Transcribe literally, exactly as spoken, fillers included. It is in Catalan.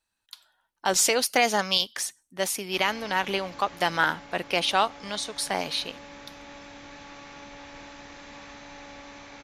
Els seus tres amics decidiran donar-li un cop de mà perquè això no succeeixi.